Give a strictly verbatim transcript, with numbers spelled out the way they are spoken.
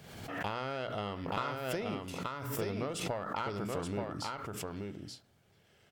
I um I think um, I think for the most part I prefer movies. I prefer movies.